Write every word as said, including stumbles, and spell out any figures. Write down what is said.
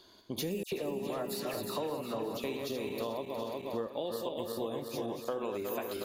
J L. Marx and Colonel J J. Dog were also influential early thinkers.